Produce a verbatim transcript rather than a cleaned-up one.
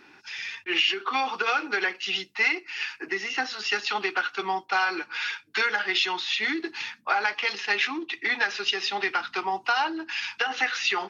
Je coordonne l'activité des associations départementales de la région Sud, à laquelle s'ajoute une association départementale d'insertion.